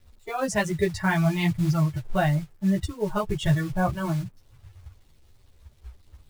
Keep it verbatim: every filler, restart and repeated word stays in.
She always has a good time when Nan comes over to play, and the two will help each other without knowing it.